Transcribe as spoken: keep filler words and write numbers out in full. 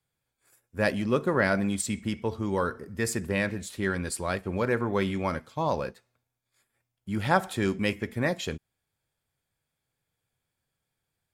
that you look around and you see people who are disadvantaged here in this life, in whatever way you want to call it, you have to make the connection.